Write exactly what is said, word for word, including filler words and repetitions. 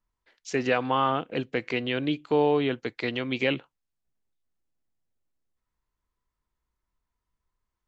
Se llama El pequeño Nico y el pequeño Miguel.